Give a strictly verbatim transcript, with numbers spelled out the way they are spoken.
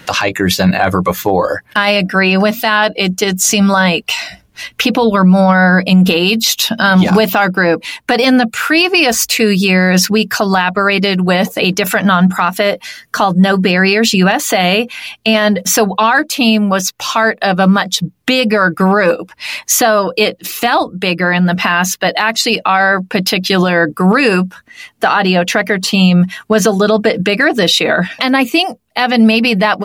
the hikers than ever before. I agree with that. It did seem like people were more engaged um, yeah. with our group. But in the previous two years, we collaborated with a different nonprofit called No Barriers U S A. And so our team was part of a much bigger group. So it felt bigger in the past, but actually our particular group, the Audio Trekker team, was a little bit bigger this year. And I think, Evan, maybe that